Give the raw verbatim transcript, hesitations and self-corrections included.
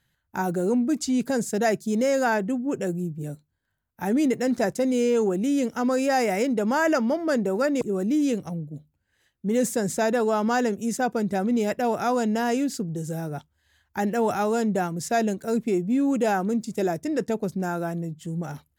a garin Bichi kan sadaki naira dubu ɗari biyar. Aminu Ɗantata ne waliyin amarya yayin da Malam Mamman Daura ne waliyin ango. Ministan sadarwa Malam Isa Fantami ne ya ɗaura auren na Yusuf da Zara. An ɗaura auren da misalin ƙarfe biyu da minti talatin da takwas na ranar Juma'a.